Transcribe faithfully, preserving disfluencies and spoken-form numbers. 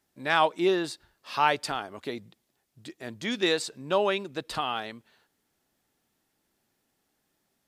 Now is high time. Okay, and do this knowing the time